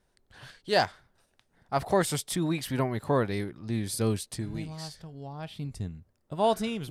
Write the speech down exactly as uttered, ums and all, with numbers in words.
Yeah. Of course, those two weeks we don't record, they lose those two we weeks. We lost to Washington. Of all teams.